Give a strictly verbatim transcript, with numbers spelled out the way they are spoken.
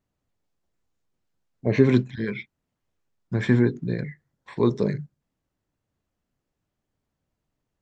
My favorite player. My favorite player. Full time.